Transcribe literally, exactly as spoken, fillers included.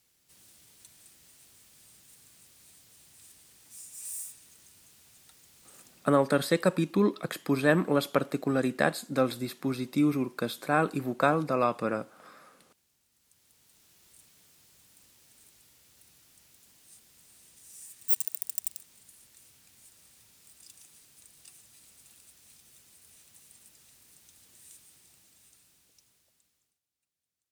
En el tercer capítol exposem les particularitats dels dispositius orquestral i vocal de l'òpera.